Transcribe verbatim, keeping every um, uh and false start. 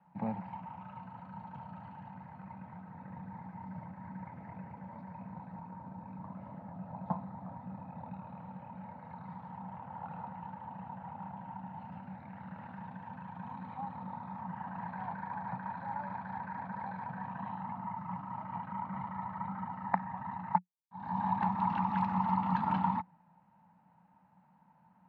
पर